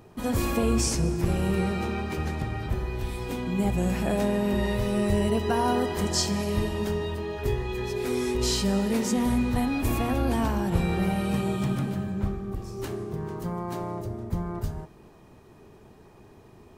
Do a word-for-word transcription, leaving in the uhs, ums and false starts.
The face so pale, never heard about the change. Shoulders and then fell out of range.